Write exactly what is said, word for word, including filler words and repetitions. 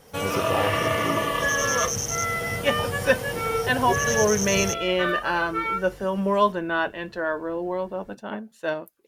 Yes, and hopefully will remain in um, the film world and not enter our real world all the time. So